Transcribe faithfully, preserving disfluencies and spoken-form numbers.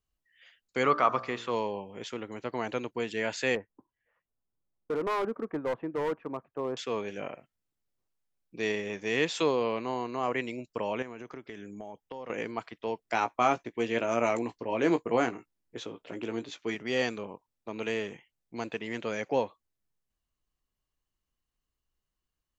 Pero capaz que eso, eso lo que me está comentando puede llegar a ser. Pero no, yo creo que el doscientos ocho más que todo eso de la, de, de eso no, no habría ningún problema. Yo creo que el motor es más que todo capaz, te puede llegar a dar algunos problemas, pero bueno, eso tranquilamente se puede ir viendo, dándole un mantenimiento adecuado.